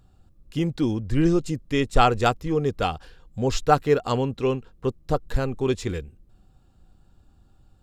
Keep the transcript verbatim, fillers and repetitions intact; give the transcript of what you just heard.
কিন্তু দৃঢ়চিত্তে চার জাতীয় নেতা মোশতাকের আমন্ত্রণ প্রত্যাখ্যান করেছিলেন